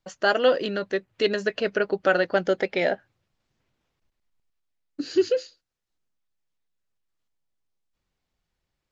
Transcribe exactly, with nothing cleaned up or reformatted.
gastarlo y no te tienes de qué preocupar de cuánto te queda.